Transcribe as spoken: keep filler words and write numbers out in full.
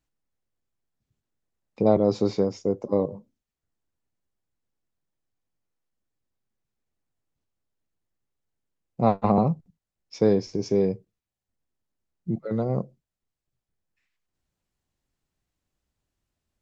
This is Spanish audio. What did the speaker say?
Claro, asociaste todo. Ajá. Sí, sí, sí. Bueno,